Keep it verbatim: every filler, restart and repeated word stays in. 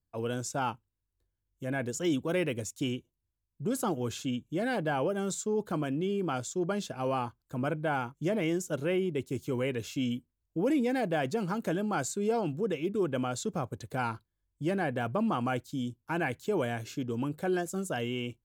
a wurinsa. Yana da tsayi ƙwarai da gaske. Dutsen Oshi yana da waɗansu kamanni masu ban sha'awa kamar da yanayin tsirrai da ke kewaye da shi. Wurin yana da jan hankalin masu yawon buɗe ido da masu fafutuka. Yana da ban mamaki, ana kewaya shi domin kallon tsuntsaye